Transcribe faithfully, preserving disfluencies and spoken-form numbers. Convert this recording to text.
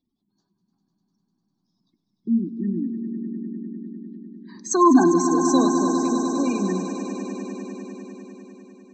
うんうん。そうなんですよ。そうそうそう。で、なん